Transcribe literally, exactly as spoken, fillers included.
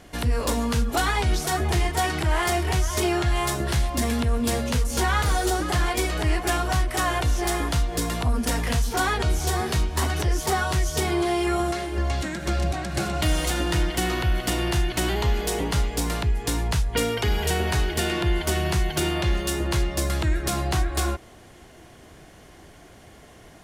Ты улыбаешься, ты такая красивая, на нем нет лица, но дарит ты провокация. Он так расслабился, а ты стала сильною.